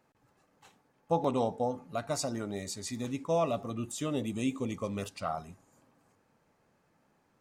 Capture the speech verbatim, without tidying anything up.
Poco dopo, la casa Leonese si dedicò alla produzione di veicoli commerciali.